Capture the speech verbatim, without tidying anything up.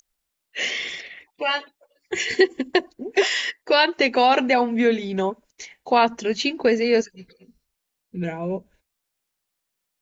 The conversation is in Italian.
Qua- Quante corde ha un violino? quattro, cinque, sei o sette? Bravo.